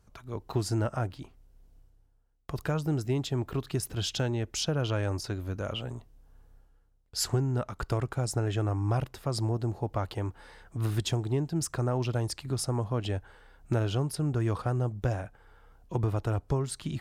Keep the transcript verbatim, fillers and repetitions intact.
tego kuzyna Agi. Pod każdym zdjęciem krótkie streszczenie przerażających wydarzeń. Słynna aktorka znaleziona martwa z młodym chłopakiem w wyciągniętym z kanału żerańskiego samochodzie należącym do Johana B., obywatela Polski i